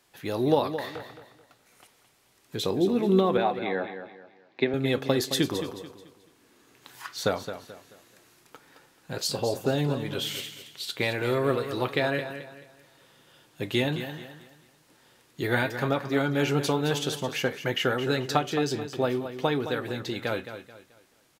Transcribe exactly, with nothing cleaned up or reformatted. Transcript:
If you look, there's a little nub out here giving me a place to glue. So, that's the whole thing. Let me just scan it over, let you look at it. Again, you're going to have to come up with your own measurements on this. Just make sure, make sure everything touches and play, play with everything till you got it